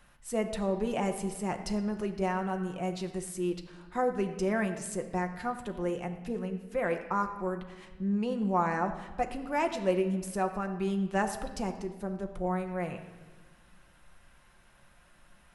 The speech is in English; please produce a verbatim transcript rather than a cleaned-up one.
said Toby as he sat timidly down on the edge of the seat, hardly daring to sit back comfortably and feeling very awkward meanwhile, but congratulating himself on being thus protected from the pouring rain.